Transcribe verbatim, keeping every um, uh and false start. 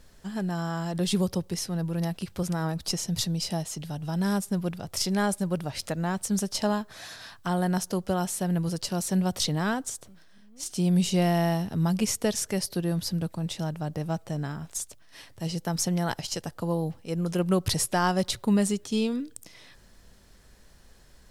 Na, do životopisu nebo do nějakých poznámek, protože jsem přemýšlela, jestli dva dvanáct nebo dva třináct nebo dva čtrnáct jsem začala, ale nastoupila jsem nebo začala jsem dva třináct mm-hmm. s tím, že magisterské studium jsem dokončila dva devatenáct. Takže tam jsem měla ještě takovou jednu drobnou přestávečku mezi tím.